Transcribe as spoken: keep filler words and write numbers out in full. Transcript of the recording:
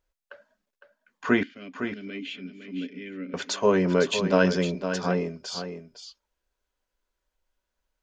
Prefab animation from the era of toy merchandising tie-ins.